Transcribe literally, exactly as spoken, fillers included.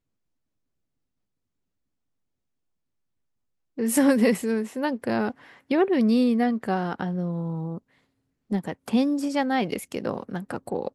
そうです、そうです。なんか、夜になんか、あのーなんか展示じゃないですけど、なんかこ